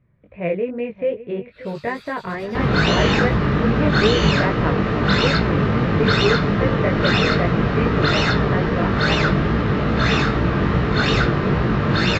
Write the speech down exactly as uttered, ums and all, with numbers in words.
थैले में से एक छोटा सा आईना निकालकर उन्हें दे दिया था। एक